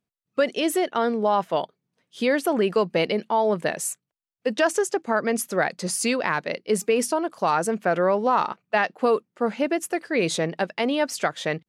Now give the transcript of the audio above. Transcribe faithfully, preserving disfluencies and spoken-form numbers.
But is it unlawful? Here's the legal bit in all of this. The Justice Department's threat to sue Abbott is based on a clause in federal law that, quote, prohibits the creation of any obstruction